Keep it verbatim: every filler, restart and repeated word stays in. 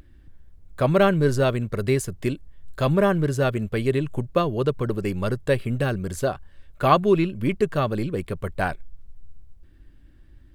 கம்ரான் மிர்சாவின் பிரதேசத்தில் கம்ரான் மிர்சாவின் பெயரில் குட்பா ஓதப்படுவதை மறுத்த ஹிண்டால் மிர்சா காபூலில் வீட்டுக் காவலில் வைக்கப்பட்டார்.